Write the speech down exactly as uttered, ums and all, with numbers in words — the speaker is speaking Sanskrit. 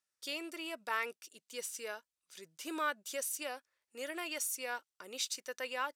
केन्द्रीयब्याङ्क् इत्यस्य वृद्धिमाध्यस्य निर्णयस्य अनिश्चिततया